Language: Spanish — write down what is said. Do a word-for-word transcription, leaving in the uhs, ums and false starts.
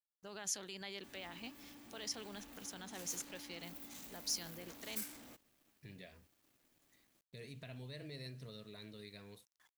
gasolina y el peaje, por eso algunas personas a veces prefieren la opción del tren. Ya. Pero, y para moverme dentro de Orlando, digamos,